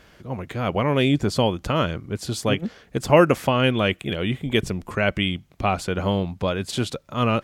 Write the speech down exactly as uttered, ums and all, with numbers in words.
oh my God, why don't I eat this all the time? It's just like, mm-hmm. it's hard to find, like, you know, you can get some crappy pasta at home, but it's just un-